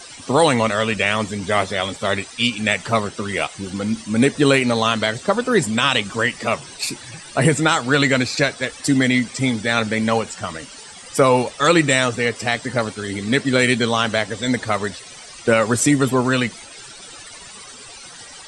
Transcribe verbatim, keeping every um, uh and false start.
throwing on early downs, and Josh Allen started eating that cover three up. He was man- manipulating the linebackers. Cover three is not a great coverage. Like, it's not really going to shut that too many teams down if they know it's coming. So early downs, they attacked the cover three. He manipulated the linebackers in the coverage. The receivers were really